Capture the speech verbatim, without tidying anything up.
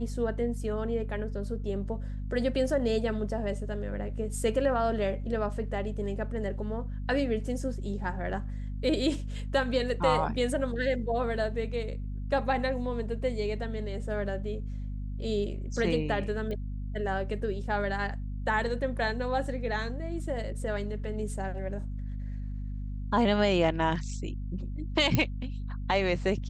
y su atención y dedicarnos todo su tiempo, pero yo pienso en ella muchas veces también, ¿verdad? Que sé que le va a doler y le va a afectar y tiene que aprender cómo a vivir sin sus hijas, ¿verdad? Y, y también te Ay, pienso nomás en vos, ¿verdad? De que capaz en algún momento te llegue también eso, ¿verdad? Y, y proyectarte sí, también del lado de que tu hija, ¿verdad? Tarde o temprano va a ser grande y se, se va a independizar, ¿verdad? ay, no me digan nada así. Hay veces